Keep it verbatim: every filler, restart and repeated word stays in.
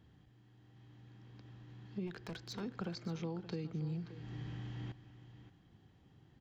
виктор цой красно желтые дни